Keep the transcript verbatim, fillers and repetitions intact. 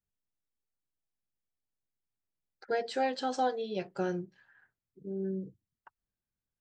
외출 처선이 약간, 음,